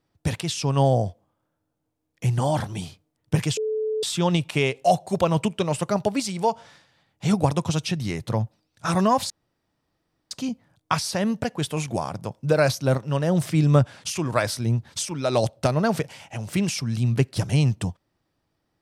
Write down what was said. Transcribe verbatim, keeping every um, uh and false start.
perché sono enormi, perché sono azioni che occupano tutto il nostro campo visivo, e io guardo cosa c'è dietro. Aronofsky ha sempre questo sguardo. The Wrestler non è un film sul wrestling, sulla lotta, non è un film, è un film sull'invecchiamento.